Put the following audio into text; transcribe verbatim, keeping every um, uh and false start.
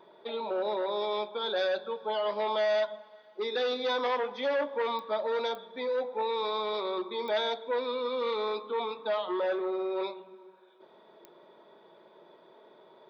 فلا تطعهما إلي مرجعكم فأنبئكم بما كنتم تعملون